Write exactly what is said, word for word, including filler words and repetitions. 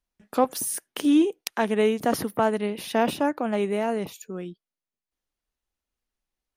Tarkovsky acredita a su padre Sasha con la idea de Sui.